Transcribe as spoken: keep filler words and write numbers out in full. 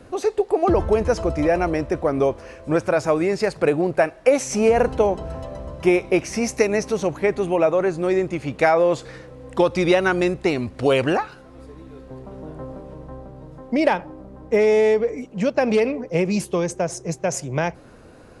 No sé tú cómo lo cuentas cotidianamente cuando nuestras audiencias preguntan, ¿es cierto que existen estos objetos voladores no identificados cotidianamente en Puebla? Mira, eh, yo también he visto estas, estas imágenes.